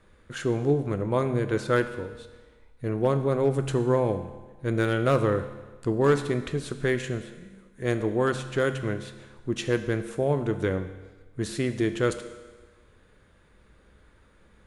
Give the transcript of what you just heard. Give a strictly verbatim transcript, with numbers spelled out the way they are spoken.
actual movement among the disciples, and one went over to Rome, and then another, the worst anticipations and the worst judgments which had been formed of them received their just